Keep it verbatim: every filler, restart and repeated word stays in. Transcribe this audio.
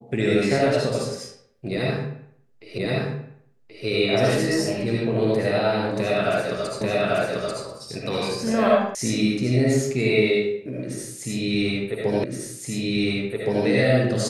priorizar las cosas, ¿ya? ¿Ya? Eh, a veces el tiempo no te da, no te da para hacer todas, no te da para hacer todas las cosas. Entonces, No, si tienes que, si te pon- si te ponderan, entonces